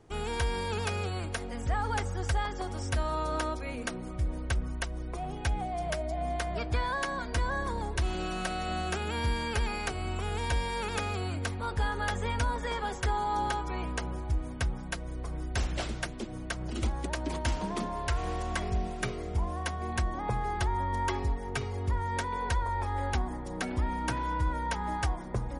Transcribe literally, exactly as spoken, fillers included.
There's always two sides of the story. You don't know me. Nunca mais vimos a story.